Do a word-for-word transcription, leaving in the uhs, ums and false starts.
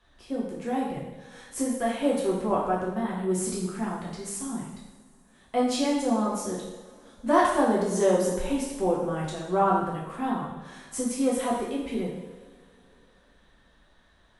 killed the dragon, since the heads were brought by the man who was sitting crowned at his side. And Qianzhou answered, That fellow deserves a pasteboard mitre rather than a crown, since he has had the impudence